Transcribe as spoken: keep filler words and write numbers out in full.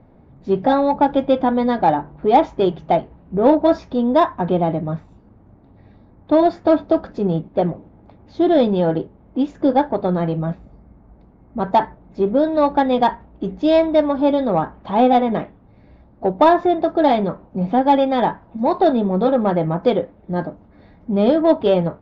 時間をかけて貯めながら増やしていきたい老後資金が挙げられます。投資と一口に言っても、種類によりリスクが異なります。また、自分のお金がいちえんでも減るのは耐えられない。ごパーセント くらいの値下がりなら元に戻るまで待てるなど、値動きへの